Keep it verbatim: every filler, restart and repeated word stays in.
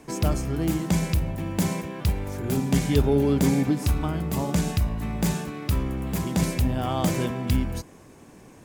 ist das Leben. Fühl mich hier wohl, du bist mein Haus. Gibst mir Atem, gibst